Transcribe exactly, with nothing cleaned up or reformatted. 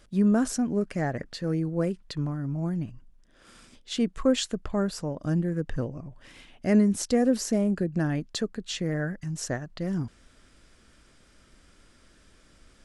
You mustn't look at it till you wake tomorrow morning." She pushed the parcel under the pillow, and instead of saying good night, took a chair and sat down.